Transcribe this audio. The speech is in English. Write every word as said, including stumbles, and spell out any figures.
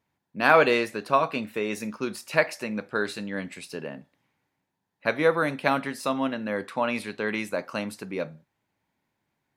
Nowadays, the talking phase includes texting the person you're interested in. Have you ever encountered someone in their twenties or thirties that claims to be a